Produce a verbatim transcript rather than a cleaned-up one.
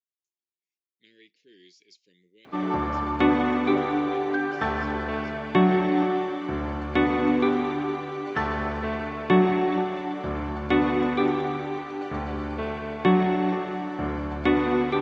Mary Cruz is from